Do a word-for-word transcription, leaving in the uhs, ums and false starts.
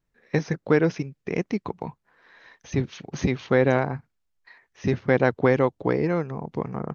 Ese es cuero sintético, po. Si, fu- si fuera, si fuera cuero, cuero, no, pues no.